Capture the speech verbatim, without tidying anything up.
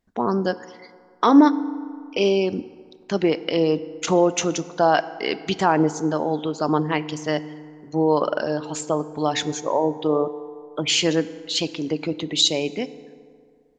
Bandık. Ama e, tabii e, çoğu çocukta e, bir tanesinde olduğu zaman herkese bu e, hastalık bulaşmış olduğu aşırı şekilde kötü bir şeydi.